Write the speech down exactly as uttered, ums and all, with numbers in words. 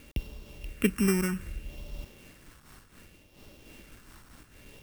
петлюра